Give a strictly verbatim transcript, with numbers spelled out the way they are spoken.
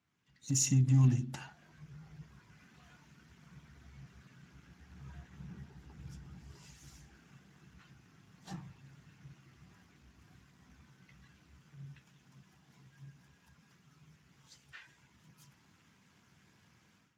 Esse é violeta.